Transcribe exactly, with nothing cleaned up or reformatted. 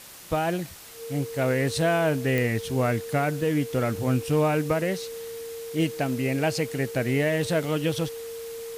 municipal en cabeza de su alcalde Víctor Alfonso Álvarez y también la Secretaría de Desarrollo Social